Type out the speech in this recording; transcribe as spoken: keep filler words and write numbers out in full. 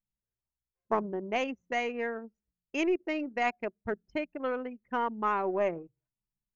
from the naysayers, anything that could particularly come my way,